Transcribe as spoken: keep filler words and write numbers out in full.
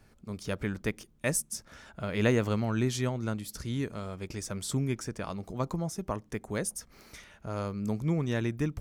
donc qui est appelé le Tech Est. Euh, et là, il y a vraiment les géants de l'industrie euh, avec les Samsung, et cetera. Donc, on va commencer par le Tech West. Euh, donc, nous, on y est allé dès le